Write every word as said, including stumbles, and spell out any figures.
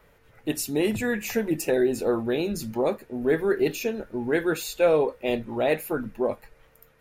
Its major tributaries are Rains Brook, River Itchen, River Stow, and Radford Brook.